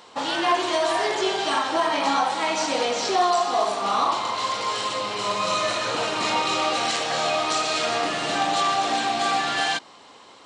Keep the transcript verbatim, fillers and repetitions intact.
今天的四金赶快来哦，采写的小口毛。